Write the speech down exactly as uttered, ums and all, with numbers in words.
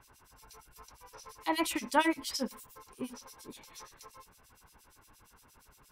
an extra dose of...